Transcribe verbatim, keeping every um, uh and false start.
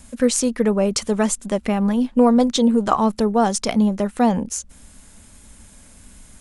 give her secret away to the rest of the family, nor mention who the author was to any of their friends.